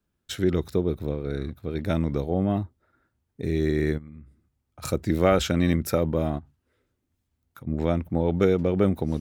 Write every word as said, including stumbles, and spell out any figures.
שביעי לאוקטובר כבר, כבר הגענו דרומה. החטיבה שאני נמצא בה, כמובן, כמו הרבה, בהרבה מקומות